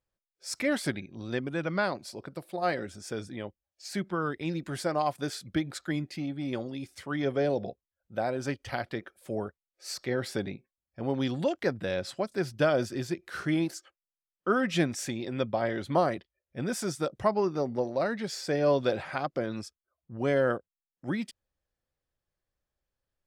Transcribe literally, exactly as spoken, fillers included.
Scarcity, limited amounts. Look at the flyers. It says, you know, super eighty percent off this big screen T V, only three available. That is a tactic for scarcity. And when we look at this, what this does is it creates urgency in the buyer's mind. And this is the, probably the, the largest sale that happens where retail